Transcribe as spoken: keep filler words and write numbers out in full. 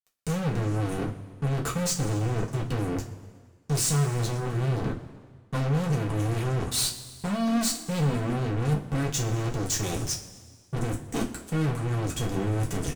However, when the crest of the hill opened, the sun was already another great house, almost hidden among white birch and apple trees, with a thick fir grove to the north of it.